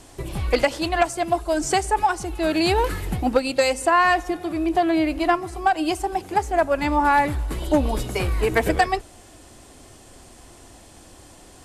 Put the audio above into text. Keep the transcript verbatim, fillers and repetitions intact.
El tahini lo hacemos con sésamo, aceite de oliva, un poquito de sal, cierto pimienta, lo que le queramos sumar, y esa mezcla se la ponemos al hummus té, que perfectamente...